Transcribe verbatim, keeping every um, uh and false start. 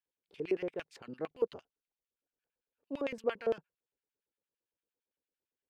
खेलिरहेका छन् र पो त। म यसबाट